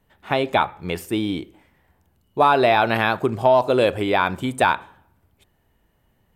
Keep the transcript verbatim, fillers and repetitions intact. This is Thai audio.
ให้กับเมสซี่ว่าแล้วนะฮะคุณพ่อก็เลยพยายามที่จะ